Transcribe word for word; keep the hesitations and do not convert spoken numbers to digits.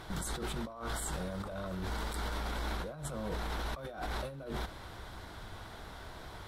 description box, and um, yeah, so, oh yeah, and I